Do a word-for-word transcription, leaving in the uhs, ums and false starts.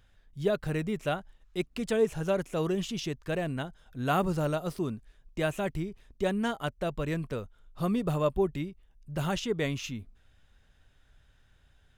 या खरेदीचा एक्केचाळीस हजार चौर्याऐंशी शेतकऱ्यांना लाभ झाला असून त्यासाठी त्यांना आत्तापर्यंत हमीभावापोटी दहाशे ब्याऐंशी.